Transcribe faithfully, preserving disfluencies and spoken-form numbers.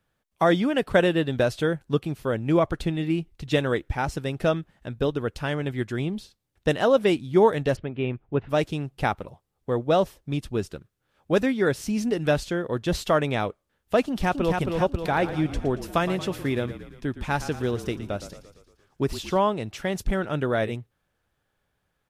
Are you an accredited investor looking for a new opportunity to generate passive income and build the retirement of your dreams? Then elevate your investment game with Viking Capital, where wealth meets wisdom. Whether you're a seasoned investor or just starting out, Viking Capital, Viking Capital can help guide you towards financial freedom through passive real estate investing. With strong and transparent underwriting,